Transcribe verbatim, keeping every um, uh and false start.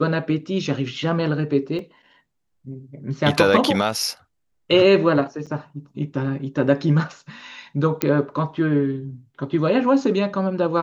bon appétit, j'arrive jamais à le répéter. Mais c'est important pour... Itadakimasu. Et voilà, c'est ça, Ita- Itadakimasu. Donc, euh, quand tu, quand tu voyages, ouais, c'est bien quand même d'avoir